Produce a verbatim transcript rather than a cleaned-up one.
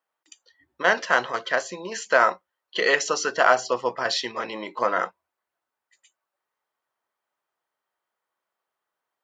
من تنها کسی نیستم که احساس تأسف و پشیمانی می کنم.